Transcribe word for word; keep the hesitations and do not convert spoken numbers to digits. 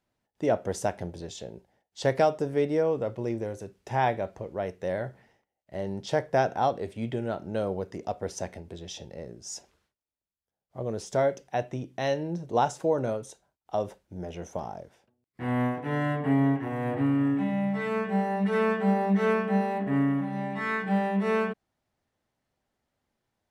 the upper second position. Check out the video. I believe there's a tag I put right there, and check that out if you do not know what the upper second position is. I'm going to start at the end, last four notes of measure five.